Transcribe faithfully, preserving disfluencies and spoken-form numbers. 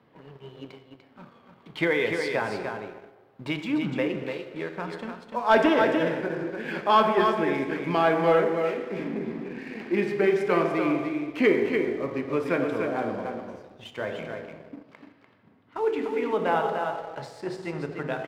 Need. Curious, Curious Scotty. Scotty. Did you, did make, you make your costume? Your costume? Oh, I did. I did. Obviously, Obviously, my work is based on the king, king of the placental animals. Striking. Striking. How would you How feel would you about, about assisting the production